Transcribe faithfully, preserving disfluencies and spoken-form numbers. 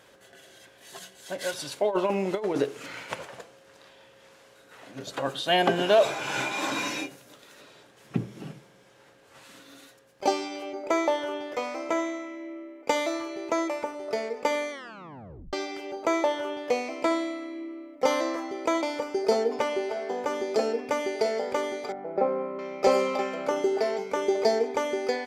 I think that's as far as I'm gonna go with it. Just start sanding it up.